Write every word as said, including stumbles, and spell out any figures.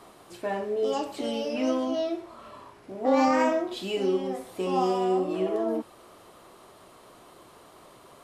From me to you, won't you say you